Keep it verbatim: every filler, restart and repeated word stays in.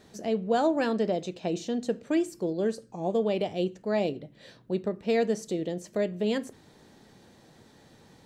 a well-rounded education to preschoolers all the way to eighth grade. We prepare the students for advanced